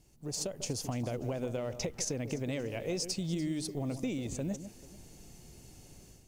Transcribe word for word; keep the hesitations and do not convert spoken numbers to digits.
researchers find out whether there are ticks in a given area is to use one of these. And this